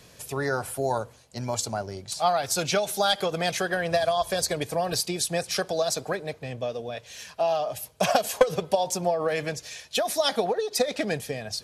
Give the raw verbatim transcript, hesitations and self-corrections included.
three or a four in most of my leagues. All right, so Joe Flacco, the man triggering that offense, going to be thrown to Steve Smith, Triple S, a great nickname, by the way, uh, for the Baltimore Ravens. Joe Flacco, where do you take him in fantasy?